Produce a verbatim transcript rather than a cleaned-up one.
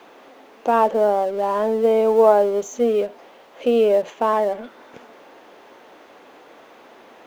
But when they would see, he fired.